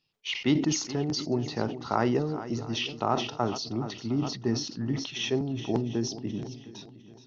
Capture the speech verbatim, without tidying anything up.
Spätestens unter drei Jahren ist die Stadt als Mitglied des Lykischen Bundes belegt.